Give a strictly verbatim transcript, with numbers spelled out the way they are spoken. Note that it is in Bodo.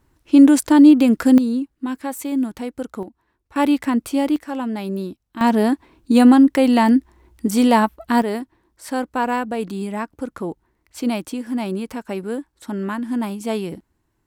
हिन्दुस्तानी देंखोनि माखासे नुथायफोरखौ फारिखान्थियारि खालामनायनि आरो यमन कल्याण, जिलाफ आरो सरपाड़ा बायदि रागफोरखौ सिनायथि होनायनि थाखायबो सन्मान होनाय जायो।